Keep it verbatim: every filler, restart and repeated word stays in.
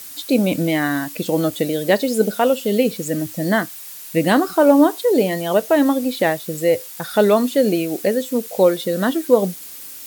הרגשתי מהכישרונות שלי, הרגשתי שזה בכלל לא שלי, שזה מתנה. וגם החלומות שלי, אני הרבה פעמים מרגישה שזה, החלום שלי הוא איזשהו קול של משהו שהוא